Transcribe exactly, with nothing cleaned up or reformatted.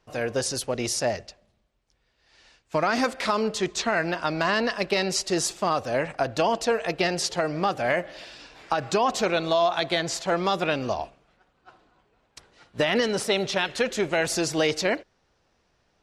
This is what he said. For I have come to turn a man against his father, a daughter against her mother, a daughter-in-law against her mother-in-law. Then in the same chapter, two verses later,